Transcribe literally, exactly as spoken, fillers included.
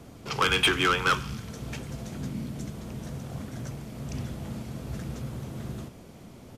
when interviewing them?